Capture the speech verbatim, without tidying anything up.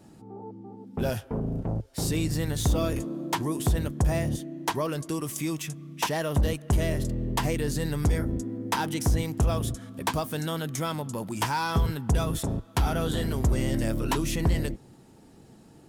Look, seeds in the soil, roots in the past, rolling through the future, shadows they cast, haters in the mirror, objects seem close, they puffing on the drama, but we high on the dose, autos in the wind, evolution in the